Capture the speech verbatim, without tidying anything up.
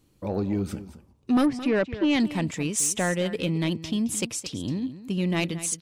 all using. Most European countries started in nineteen sixteen. The United States